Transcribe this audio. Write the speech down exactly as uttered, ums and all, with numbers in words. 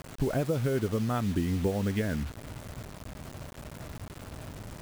Whoever heard of a man being born again?